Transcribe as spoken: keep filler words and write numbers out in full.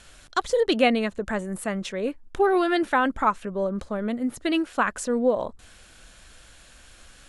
Up to the beginning of the present century, poor women found profitable employment in spinning flax or wool.